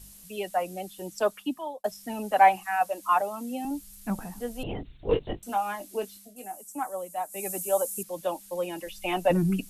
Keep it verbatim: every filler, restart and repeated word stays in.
B, as I mentioned. So people assume that I have an autoimmune okay. disease, which is not, which, you know, it's not really that big of a deal that people don't fully understand, but mm-hmm. pe-